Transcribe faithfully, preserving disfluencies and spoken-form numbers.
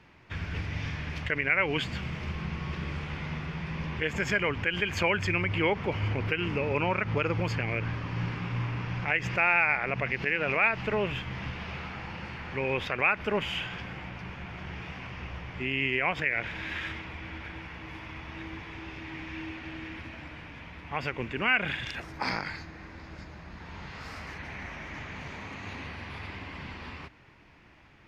caminar a gusto. Este es el Hotel del Sol, si no me equivoco, hotel, o no recuerdo cómo se llama. Ahí está la paquetería de albatros, los albatros, y vamos a llegar. Vamos a continuar. Ah.